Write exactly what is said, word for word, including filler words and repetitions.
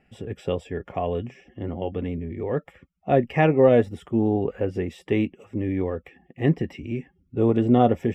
Excelsior College in Albany, New York. I'd categorize the school as a State of New York entity, though it is not officially